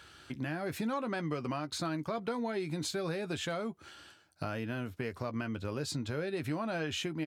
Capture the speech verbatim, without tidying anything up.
Now, if you're not a member of the Mark Steyn Club, don't worry, you can still hear the show. Uh, you don't have to be a club member to listen to it. If you want to shoot me